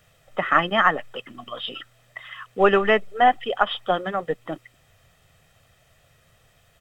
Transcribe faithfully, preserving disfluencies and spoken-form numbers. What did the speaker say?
امتحاني على التكنولوجي، والأولاد ما في أشطر منهم بالتكنولوجي.